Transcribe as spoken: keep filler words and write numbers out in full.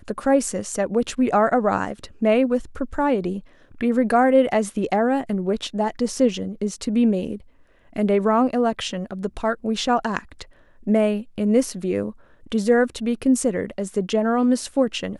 The crisis at which we are arrived may, with propriety, be regarded as the era in which that decision is to be made, and a wrong election of the part we shall act may, in this view, deserve to be considered as the general misfortune